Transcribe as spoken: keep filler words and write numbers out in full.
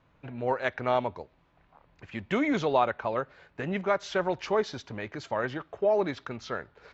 more economical. If you do use a lot of color, then you've got several choices to make as far as your quality is concerned.